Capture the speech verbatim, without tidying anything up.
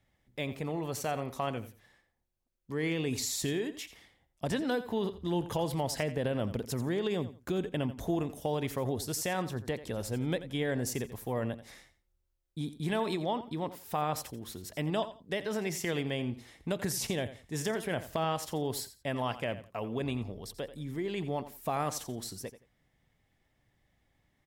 and can all of a sudden kind of really surge. I didn't know Lord Cosmos had that in him, but it's a really good and important quality for a horse. This sounds ridiculous, and Mick Guerin has said it before, and it, you, you know what you want? You want fast horses, and not that doesn't necessarily mean, not because, you know, there's a difference between a fast horse and like a, a winning horse, but you really want fast horses that